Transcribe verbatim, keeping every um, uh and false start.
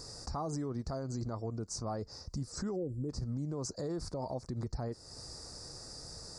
Tasio, die teilen sich nach Runde zwei die Führung mit minus elf, doch auf dem geteilten